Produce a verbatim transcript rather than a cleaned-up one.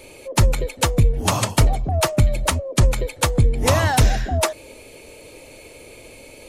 Wow. Yeah.